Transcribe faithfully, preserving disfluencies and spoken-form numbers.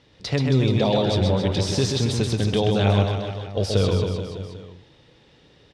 ten million dollars in mortgage assistance that's been doled out. Also,